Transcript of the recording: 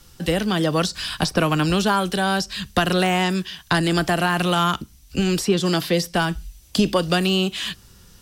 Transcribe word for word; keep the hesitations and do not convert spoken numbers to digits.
terme, llavors es troben amb nosaltres, parlem, anem a aterrar-la, si és una festa, qui pot venir,